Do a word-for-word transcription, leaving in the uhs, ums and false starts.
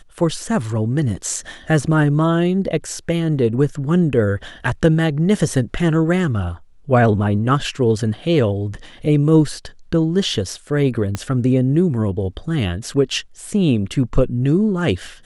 for several minutes as my mind expanded with wonder at the magnificent panorama, while my nostrils inhaled a most delicious fragrance from the innumerable plants which seemed to put new life